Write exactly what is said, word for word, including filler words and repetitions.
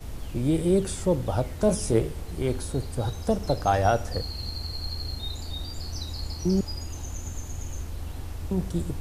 ये एक सौ बहत्तर से एक सौ चौहत्तर तक आयात है कि